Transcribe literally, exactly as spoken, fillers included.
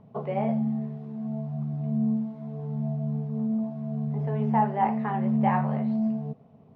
bit. And so we just have that kind of established.